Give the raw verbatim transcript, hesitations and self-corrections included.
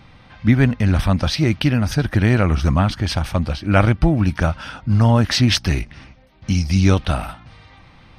Viven en la fantasía y quieren hacer creer a los demás que esa fantasía... La república no existe, idiota.